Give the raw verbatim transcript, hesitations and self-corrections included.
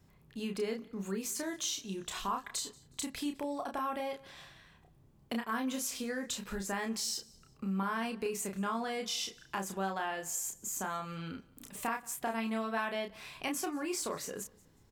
You did research, you talked to people about it, and I'm just here to present my basic knowledge as well as some facts that I know about it and some resources.